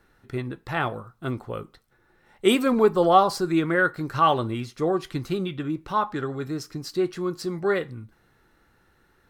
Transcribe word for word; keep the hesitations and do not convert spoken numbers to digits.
independent power, unquote. Even with the loss of the American colonies, George continued to be popular with his constituents in Britain.